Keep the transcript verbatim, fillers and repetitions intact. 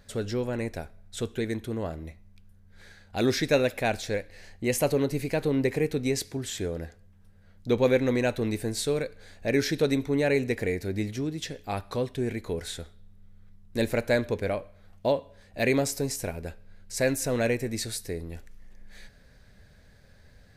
sua giovane età, sotto i ventuno anni. All'uscita dal carcere gli è stato notificato un decreto di espulsione. Dopo aver nominato un difensore, è riuscito ad impugnare il decreto ed il giudice ha accolto il ricorso. Nel frattempo, però, O è rimasto in strada, senza una rete di sostegno.